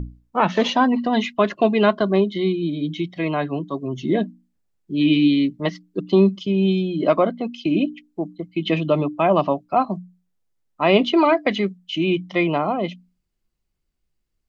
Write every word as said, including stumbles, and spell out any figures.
Ah, fechado, então a gente pode combinar também de, de treinar junto algum dia. E, mas eu tenho que. Agora eu tenho que ir, tipo, porque eu fiquei de ajudar meu pai a lavar o carro. Aí a gente marca de, de treinar.